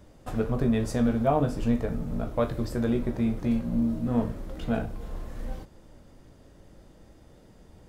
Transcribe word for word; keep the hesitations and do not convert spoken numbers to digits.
Bet matai, ne visiem ir gaunasi, žinai, tie narkotikų visi dalykai, tai, tai, nu, žinai,